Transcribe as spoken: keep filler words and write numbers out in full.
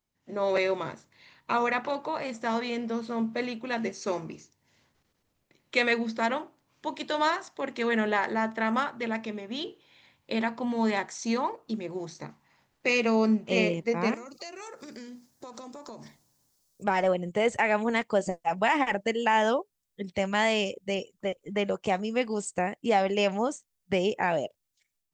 No veo más. Ahora poco he estado viendo son películas de zombies, que me gustaron un poquito más porque, bueno, la, la trama de la que me vi era como de acción y me gusta. Pero de, de Epa. terror, terror, mm, mm, poco a poco. Vale, bueno, entonces hagamos una cosa. Voy a dejar de lado el tema de, de, de, de lo que a mí me gusta y hablemos de, a ver.